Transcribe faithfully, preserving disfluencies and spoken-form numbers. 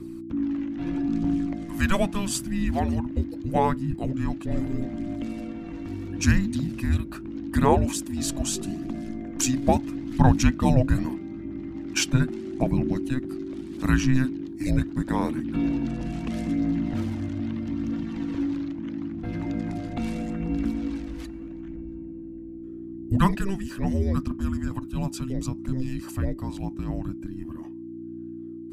Vydavatelství One Hot Book uvádí audioknihu J D. Kirk Království z kostí. Případ pro Jacka Logana. Čte Pavel Batěk, režie Hynek Pekárek. U Duncanových nohou netrpělivě vrtěla celým zadkem jejich Fenka zlatého retrievera.